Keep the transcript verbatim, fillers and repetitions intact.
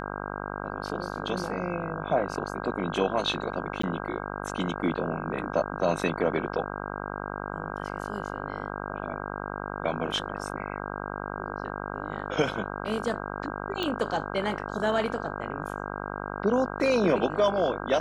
そうですね、女性は、はい、そうですね、特に上半身とか多分筋肉つきにくいと思うんで、だ男性に比べると、うん、確かにそうですよね。はい、頑張るしかないですね。そうですよね。えーじゃあ、プロテインとかってなんかこだわりとかってあります？プロテインは僕はもう